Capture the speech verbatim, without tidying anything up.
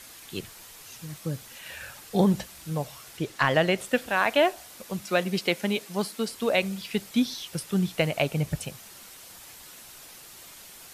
geht. Sehr gut. Und noch die allerletzte Frage. Und zwar, liebe Stefanie, was tust du eigentlich für dich, dass du nicht deine eigene Patientin?